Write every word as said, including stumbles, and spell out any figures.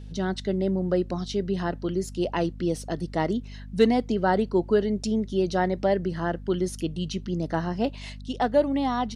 जांच करने मुंबई पहुंचे बिहार पुलिस के आईपीएस अधिकारी विनय तिवारी को क्वारंटीन किए जाने पर बिहार पुलिस के डीजीपी ने कहा है कि अगर उन्हें आज